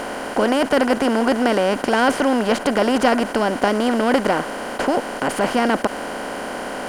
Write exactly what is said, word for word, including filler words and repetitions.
ಕೊನೆ ತರಗತಿ ಮುಗಿದ ಮೇಲೆ ಕ್ಲಾಸ್ ರೂಮ್ ಎಷ್ಟು ಗಲೀಜಾಗಿತ್ತು ಅಂತ ನೀವು ನೋಡಿದ್ರಾ? ಥೂ, ಅಸಹ್ಯನಪ್ಪ.